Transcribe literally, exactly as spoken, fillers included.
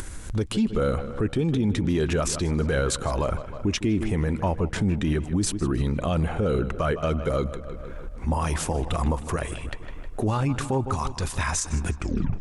The keeper, pretending to be adjusting the bear's collar, which gave him an opportunity of whispering unheard by Ugbug, "My fault, I'm afraid. Quite forgot to fasten the door."